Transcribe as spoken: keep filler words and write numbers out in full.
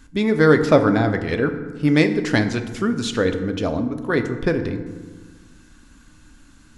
Being a very clever navigator, he made the transit through the Strait of Magellan with great rapidity.